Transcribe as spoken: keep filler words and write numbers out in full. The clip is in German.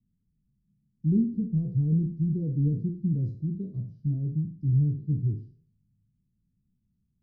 Linke Parteimitglieder werteten das gute Abschneiden eher kritisch.